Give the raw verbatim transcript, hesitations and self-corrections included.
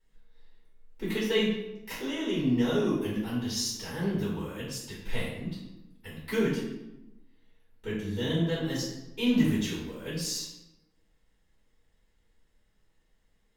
Because they clearly know and understand the words depend and could, but learn them as individual words